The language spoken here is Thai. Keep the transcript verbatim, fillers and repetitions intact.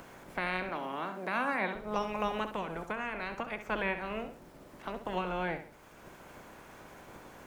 แฟนหรอได้ลองลองมาตรวจดูก็ได้นะก็เอ็กซเรย์ทั้งทั้งตัวเลย